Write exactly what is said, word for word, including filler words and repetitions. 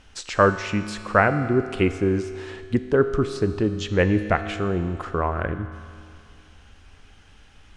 Charge sheets crammed with cases get their percentage manufacturing crime.